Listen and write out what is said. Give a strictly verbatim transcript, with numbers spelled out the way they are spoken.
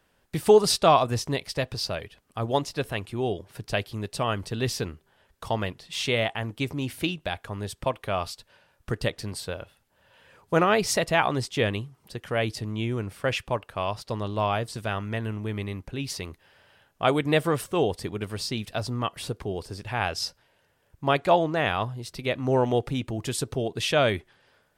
Before the start of this next episode, I wanted to thank you all for taking the time to listen, comment, share, and give me feedback on this podcast, Protect and Serve. When I set out on this journey to create a new and fresh podcast on the lives of our men and women in policing, I would never have thought it would have received as much support as it has. My goal now is to get more and more people to support the show.